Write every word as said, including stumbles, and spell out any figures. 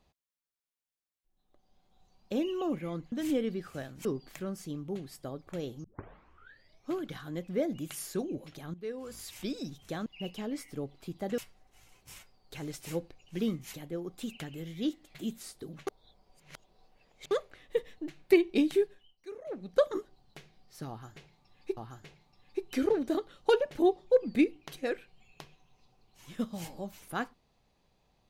En morgon där nere vid sjön upp från sin bostad på äng hörde han ett väldigt sågande och spikande när Kalle Stropp tittade upp. Kalle Stropp blinkade och tittade riktigt stort. Det är ju grodan, sa han. sa han. Grodan håller på och bygger. Ja, faktiskt.